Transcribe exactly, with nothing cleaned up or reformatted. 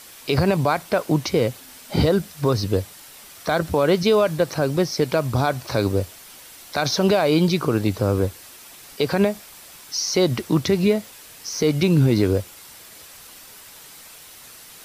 এখানে বারটা উঠে হেল্প বসবে, তারপরে যে ওয়ার্ডটা থাকবে সেটা ভার্ব থাকবে, তার সঙ্গে আইএনজি করে দিতে হবে। এখানে সেড উঠে গিয়ে শেডিং হয়ে যাবে।